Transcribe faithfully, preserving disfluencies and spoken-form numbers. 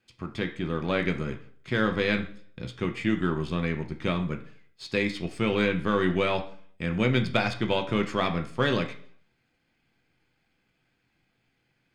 particular leg of the caravan, as Coach Huger was unable to come, but Stace will fill in very well. And women's basketball coach Robin Freilich